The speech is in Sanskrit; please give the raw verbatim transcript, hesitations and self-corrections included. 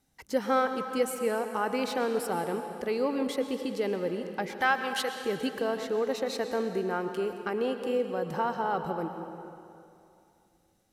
जहाँ इत्यस्य आदेशानुसारं त्रयोविंशतिः जनवरी अष्टाविंशत्यधिक षोडशशतं दिनाङ्के अनेके वधाः अभवन्।